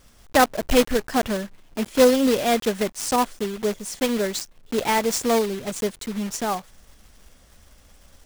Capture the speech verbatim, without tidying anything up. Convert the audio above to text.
up a paper cutter, and feeling the edge of it softly with his fingers, he added slowly, as if to himself,